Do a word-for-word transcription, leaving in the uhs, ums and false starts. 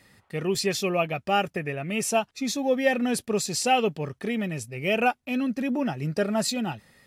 Que Rusia solo haga parte de la mesa si su gobierno es procesado por crímenes de guerra en un tribunal internacional.